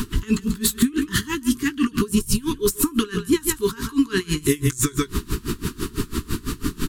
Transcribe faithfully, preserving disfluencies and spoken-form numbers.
un groupuscule radical de l'opposition au sein de la diaspora congolaise. Exactement.